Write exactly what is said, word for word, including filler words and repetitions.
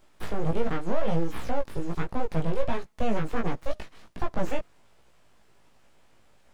Fondue Bravo, l'émission qui vous raconte les libertés informatiques proposées